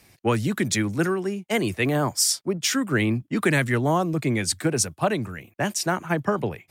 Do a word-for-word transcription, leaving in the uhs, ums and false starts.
Well, you can do literally anything else. With TruGreen, you can have your lawn looking as good as a putting green. That's not hyperbole.